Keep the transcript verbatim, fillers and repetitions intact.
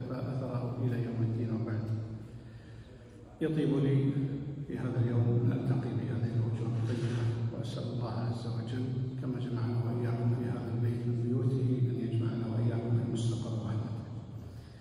أثره إلى يوم الدين وبعد. يطيب لي في هذا اليوم أن ألتقي بهذه الوجوه الطيبة، وأسأل الله عز وجل كما جمعنا وإياكم في هذا البيت من بيوته أن يجمعنا وإياكم في مستقر رحمته.